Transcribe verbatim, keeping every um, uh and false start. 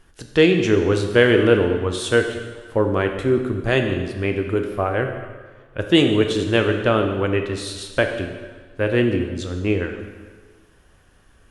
The danger was very little was certain, for my two companions made a good fire, a thing which is never done when it is suspected that Indians are near.